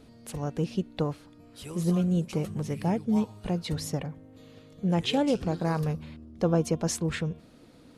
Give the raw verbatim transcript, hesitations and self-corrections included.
золотых хитов, знаменитые музыкальные продюсеры. В начале программы давайте послушаем